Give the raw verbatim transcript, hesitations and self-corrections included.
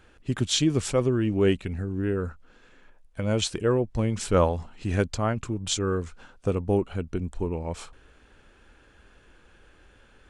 He could see the feathery wake in her rear, and as the aeroplane fell, he had time to observe that a boat had been put off.